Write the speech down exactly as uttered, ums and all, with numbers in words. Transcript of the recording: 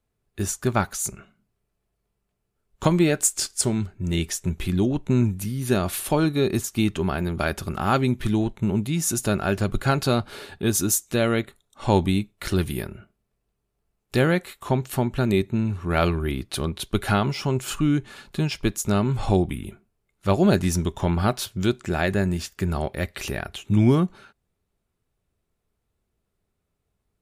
ist gewachsen. Kommen wir jetzt zum nächsten Piloten dieser Folge. Es geht um einen weiteren A-Wing-Piloten und dies ist ein alter Bekannter. Es ist Derek Hobie Clivian. Derek kommt vom Planeten Ralreed und bekam schon früh den Spitznamen Hobie. Warum er diesen bekommen hat, wird leider nicht genau erklärt. Nur